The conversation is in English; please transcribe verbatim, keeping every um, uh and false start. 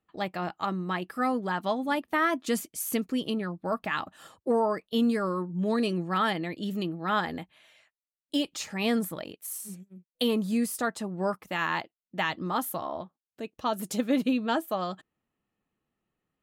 like a, a micro level like that, just simply in your workout or in your morning run or evening run, it translates mm-hmm. and you start to work that, that muscle, like positivity muscle.